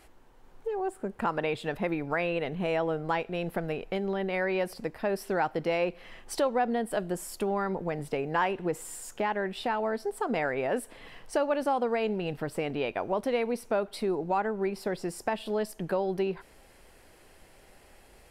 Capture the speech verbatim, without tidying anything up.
It was a combination of heavy rain and hail and lightning from the inland areas to the coast throughout the day. Still remnants of the storm Wednesday night with scattered showers in some areas. So what does all the rain mean for San Diego? Well, today we spoke to water resources specialist Goldie